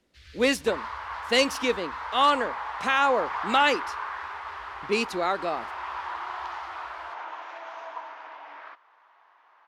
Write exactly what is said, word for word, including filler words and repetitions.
Wisdom, thanksgiving, honor, power, might be to our God.